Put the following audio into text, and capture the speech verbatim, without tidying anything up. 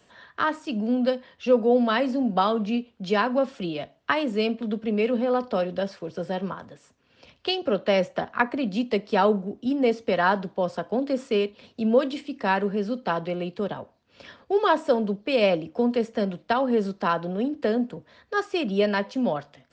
A segunda jogou mais um balde de água fria, a exemplo do primeiro relatório das Forças Armadas. Quem protesta acredita que algo inesperado possa acontecer e modificar o resultado eleitoral. Uma ação do P L contestando tal resultado, no entanto, nasceria natimorta.